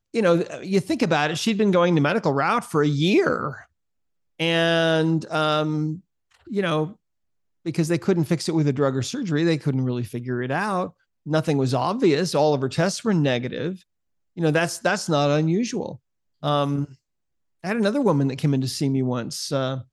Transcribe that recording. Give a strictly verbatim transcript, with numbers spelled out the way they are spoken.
you know, you think about it, she'd been going the medical route for a year and, um, you know, because they couldn't fix it with a drug or surgery, they couldn't really figure it out. Nothing was obvious. All of her tests were negative. You know, that's, that's not unusual. Um, I had another woman that came in to see me once, uh,